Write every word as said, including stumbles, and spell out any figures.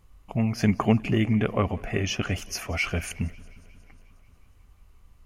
Sind grundlegende europäische Rechtsvorschriften.